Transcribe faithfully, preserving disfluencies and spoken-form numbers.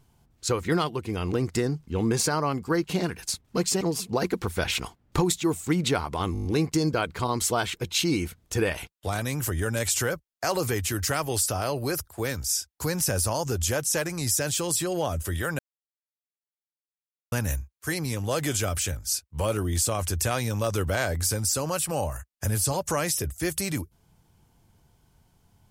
So if you're not looking on LinkedIn, you'll miss out on great candidates like Sandals Like a Professional. Post your free job on linkedin.com slash achieve today. Planning for your next trip? Elevate your travel style with Quince. Quince has all the jet-setting essentials you'll want for your next linen, premium luggage options, buttery soft Italian leather bags, and so much more. And it's all priced at fifty to